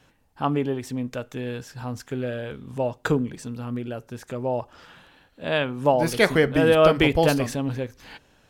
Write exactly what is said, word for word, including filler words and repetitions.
Han ville liksom inte att det, han skulle vara kung liksom, så han ville att det ska vara eh, val, det ska liksom. ske byten, ja, byten på posten. Liksom.